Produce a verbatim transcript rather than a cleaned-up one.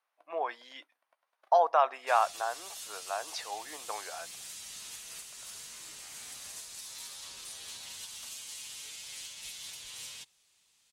莫伊，澳大利亚男子篮球运动员。